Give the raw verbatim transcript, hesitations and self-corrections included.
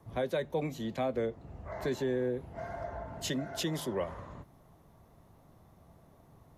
还在攻击他的这些亲亲属了。